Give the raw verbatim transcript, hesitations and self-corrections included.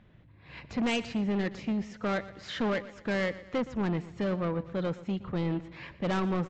Tonight she's in her too skirt, short skirt. This one is silver with little sequins that almost